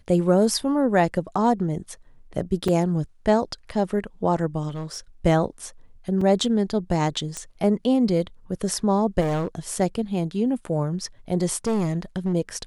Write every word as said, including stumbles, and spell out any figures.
They rose from a wreck of oddments that began with felt-covered water bottles, belts, and regimental badges, and ended with a small bale of second-hand uniforms and a stand of mixed